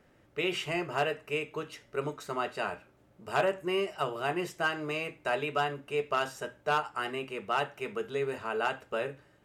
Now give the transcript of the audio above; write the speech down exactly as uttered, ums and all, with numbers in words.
पेश हैं भारत के कुछ प्रमुख समाचार। भारत ने अफगानिस्तान में तालिबान के पास सत्ता आने के बाद के बदले हुए हालात पर